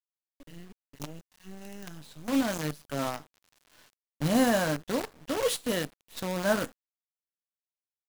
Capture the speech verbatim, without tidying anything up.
ええ、あ、そうなんですか。ねえ、どどうしてそうなる